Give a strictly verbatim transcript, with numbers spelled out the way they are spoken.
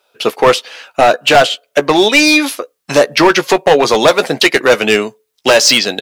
Of course, uh, Josh, I believe that Georgia football was eleventh in ticket revenue last season.